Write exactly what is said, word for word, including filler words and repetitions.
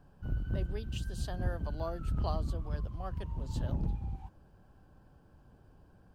They reached the center of a large plaza where the market was held.